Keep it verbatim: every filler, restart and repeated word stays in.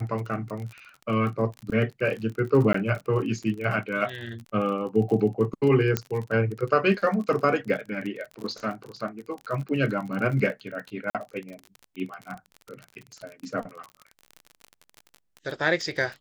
kantong-kantong uh, tote bag kayak gitu tuh banyak tuh isinya ada hmm. uh, buku-buku tulis, pulpen gitu. Tapi kamu tertarik nggak dari perusahaan-perusahaan gitu? Kamu punya gambaran nggak kira-kira pengen di mana tuh nanti misalnya bisa melamar? Tertarik sih Kak.